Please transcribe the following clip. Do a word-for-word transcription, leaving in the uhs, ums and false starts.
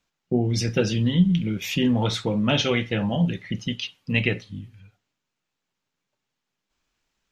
Aux États-Unis, le film reçoit majoritairement des critiques négatives.